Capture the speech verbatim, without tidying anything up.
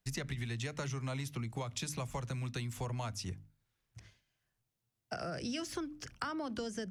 poziția privilegiată a jurnalistului cu acces la foarte multă informație? Eu sunt, am o doză